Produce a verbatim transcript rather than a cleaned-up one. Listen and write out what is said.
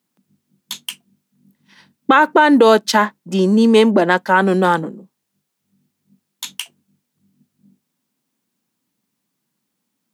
Kpakpando ọcha dị n'ime mgbanaka anụnụ anụnụ.